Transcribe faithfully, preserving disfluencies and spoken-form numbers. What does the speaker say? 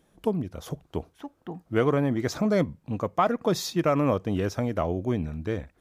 속도입니다. 속도. 속도. 왜 그러냐면 이게 상당히 뭔가 빠를 것이라는 어떤 예상이 나오고 있는데